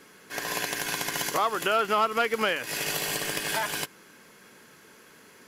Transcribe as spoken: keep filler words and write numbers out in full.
Robert does know how to make a mess.